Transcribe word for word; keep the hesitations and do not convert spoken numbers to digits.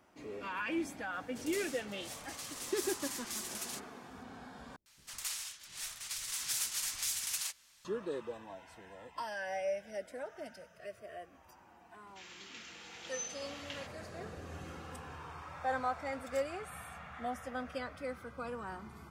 Ah, you stop. It's you than me. What's your day been like, sweetheart? I've had trail magic. I've had um, thirteen hikers here. Fed them all kinds of goodies. Most of them camped here for quite a while.